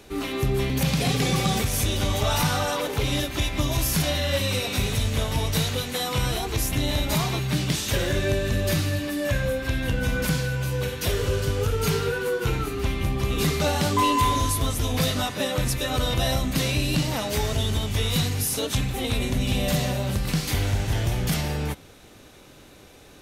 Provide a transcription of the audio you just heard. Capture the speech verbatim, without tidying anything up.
Parents felt about me, I wouldn't have been such a pain in the ass.